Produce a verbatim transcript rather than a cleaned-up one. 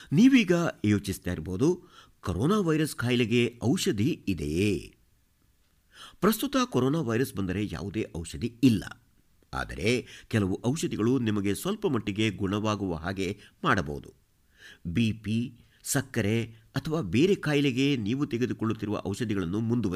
ನೀವೀಗ ಯೋಚಿಸ್ತಾ ಇರ್ಬೋದು, corona virus ಕಾಯಿಲೆಗೆ ಔಷಧಿ ಇದೆಯೇ? ಪ್ರಸ್ತುತ ಕೊರೋನಾ ವೈರಸ್ ಬಂದರೆ ಯಾವುದೇ ಔಷಧಿ ಇಲ್ಲ. ಆದರೆ ಕೆಲವು ಔಷಧಿಗಳು ನಿಮಗೆ ಸ್ವಲ್ಪ ಮಟ್ಟಿಗೆ ಗುಣವಾಗುವ ಹಾಗೆ ಮಾಡಬಹುದು. ಬಿ ಪಿ, ಸಕ್ಕರೆ ಅಥವಾ ಬೇರೆ ಕಾಯಿಲೆಗೆ ನೀವು ತೆಗೆದುಕೊಳ್ಳುತ್ತಿರುವ ಔಷಧಿಗಳನ್ನು ಮುಂದುವರಿಸಿ.